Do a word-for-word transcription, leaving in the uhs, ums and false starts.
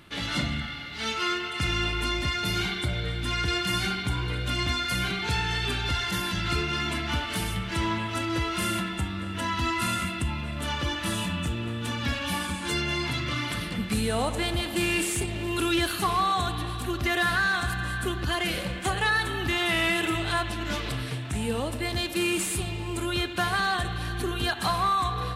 بیا بنویسیم روی خاک، رو درخت، رو پر پرنده، رو ابر. بیا بنویسیم روی برگ، روی آب،